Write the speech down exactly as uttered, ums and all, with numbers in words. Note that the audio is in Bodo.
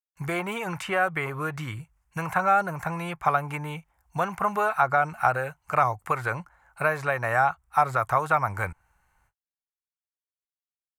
बेनि ओंथिया बेबो दि नोंथाङा नोंथांनि फालांगिनि मोनफ्रोमबो आगान आरो ग्राहकफोरजों रायज्लायनाया आरजाथाव जानांगोन।